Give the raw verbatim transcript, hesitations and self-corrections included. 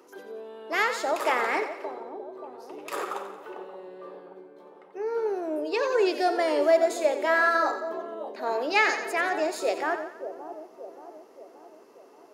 拉手感。嗯，又一个美味的雪糕，同样加点雪糕。